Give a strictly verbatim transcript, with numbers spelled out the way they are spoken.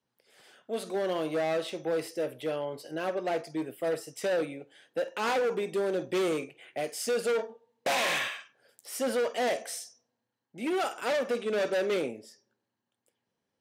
What's going on, y'all? It's your boy Steph Jones, and I would like to be the first to tell you that I will be doing it big at Sizzle, bah, Sizzle X. Do you know? I don't think you know what that means.